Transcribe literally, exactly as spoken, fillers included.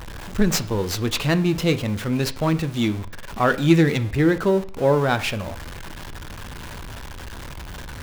Principles which can be taken from this point of view are either empirical or rational.